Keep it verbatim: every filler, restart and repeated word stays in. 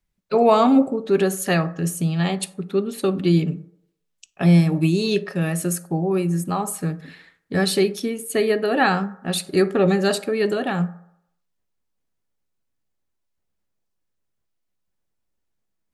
Eu amo cultura celta, assim, né? Tipo, tudo sobre é, Wicca, essas coisas. Nossa, eu achei que você ia adorar. Acho que eu, pelo menos, acho que eu ia adorar.